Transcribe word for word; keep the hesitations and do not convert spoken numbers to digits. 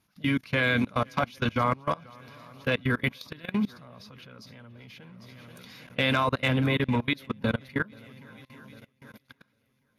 You can uh, touch the genre that you're interested in, uh, such as animation, and all the animated movies would then appear.